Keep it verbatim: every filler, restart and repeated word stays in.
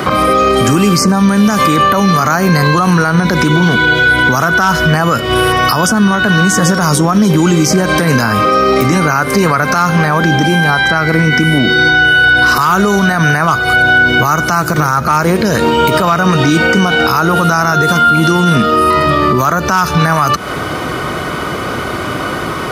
ජූලි විසිනම වෙනිදා කේප්ටවුන් වරායේ නැංගුරම් ලන්නට තිබුණු වරතා නැව අවසන් වරට මිනිස් ඇසට හසුවන්නේ ජූලි විසිහත් වෙනිදායි. එදින රාත්‍රියේ වරතා නැවට ඉදිරියෙන් යාත්‍රා කරමින් තිබූ හාලෝ නම් නැවක් වාර්තා කරන ආකාරයට එකවරම දීප්තිමත් ආලෝක ධාරා දෙකක් විහිදුවමින් වරතා නැව